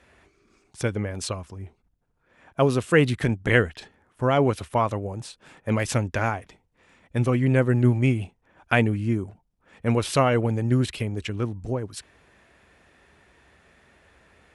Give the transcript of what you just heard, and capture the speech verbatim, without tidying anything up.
said the man softly. I was afraid you couldn't bear it, for I was a father once, and my son died. And though you never knew me, I knew you, and was sorry when the news came that your little boy was